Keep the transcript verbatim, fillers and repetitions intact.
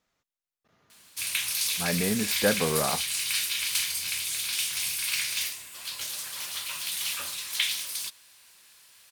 My name is Deborah.